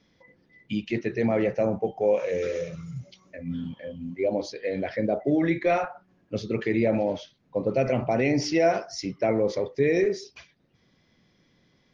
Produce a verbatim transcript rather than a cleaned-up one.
y que este tema había estado un poco, eh, en, en, digamos, en la agenda pública. Nosotros queríamos, con total transparencia, citarlos a ustedes